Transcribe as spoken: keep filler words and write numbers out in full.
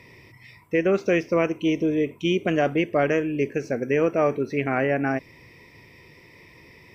तो दोस्तों इस तो बाद की तुसीं की पंजाबी पढ़ लिख सकते हो, तो तुसीं हाँ या ना